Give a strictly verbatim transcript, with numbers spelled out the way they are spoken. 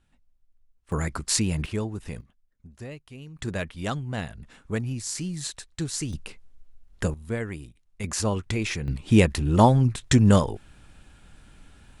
For I could see and hear with him. There came to that young man, when he ceased to seek, the very exaltation he had longed to know.